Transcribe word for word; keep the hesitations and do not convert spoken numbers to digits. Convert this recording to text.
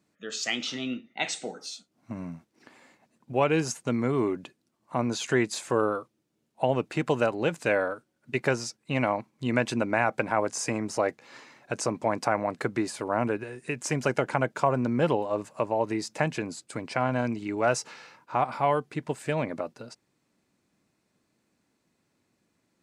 they're sanctioning exports. Hmm. What is the mood on the streets for all the people that live there? Because, you know, you mentioned the map and how it seems like at some point in time one could be surrounded. It seems like they're kind of caught in the middle of, of all these tensions between China and the U S. How, how are people feeling about this?